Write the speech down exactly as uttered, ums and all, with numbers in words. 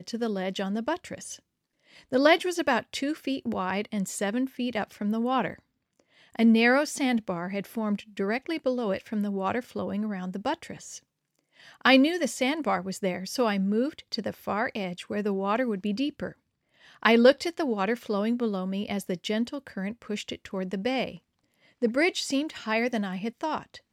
to the ledge on the buttress. The ledge was about two feet wide and seven feet up from the water. A narrow sandbar had formed directly below it from the water flowing around the buttress. I knew the sandbar was there, so I moved to the far edge where the water would be deeper. I looked at the water flowing below me as the gentle current pushed it toward the bay. The bridge seemed higher than I had thought.